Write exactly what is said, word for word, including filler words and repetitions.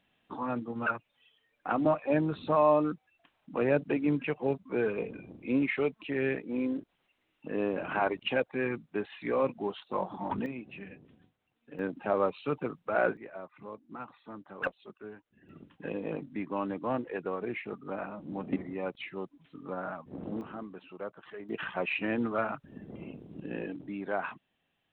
خواهند اما امسال باید بگیم که خب این شد که این حرکت بسیار گستاخانه‌ای که توسط بعضی افراد مخصوصا توسط بیگانگان اداره شد و مدیریت شد و اون هم به صورت خیلی خشن و بیرحم